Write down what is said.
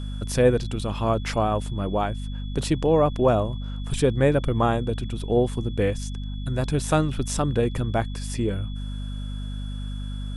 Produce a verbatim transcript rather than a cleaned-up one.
I'd say that it was a hard trial for my wife, but she bore up well, for she had made up her mind that it was all for the best, and that her sons would some day come back to see her.